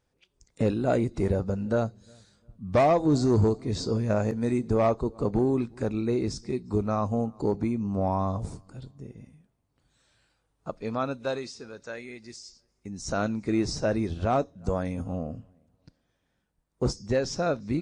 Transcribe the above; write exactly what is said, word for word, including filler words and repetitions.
अल्लाह ये तेरा बंदा बावुज़ू हो के सोया है, मेरी दुआ को कबूल कर ले, इसके गुनाहों को भी मुआफ कर दे। अब ईमानदारी से बताइए, जिस इंसान के लिए सारी रात दुआएं हों, उस जैसा भी